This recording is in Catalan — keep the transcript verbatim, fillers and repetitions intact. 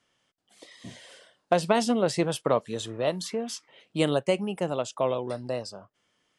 Es basa en les seves pròpies vivències i en la tècnica de l'escola holandesa.